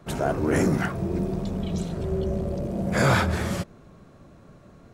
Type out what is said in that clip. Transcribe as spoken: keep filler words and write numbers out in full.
That ring.